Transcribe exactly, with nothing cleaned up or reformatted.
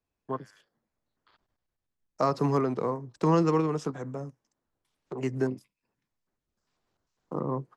مارفل. اه توم هولاند، اه توم هولاند برضه من الناس اللي بحبها جدا. اه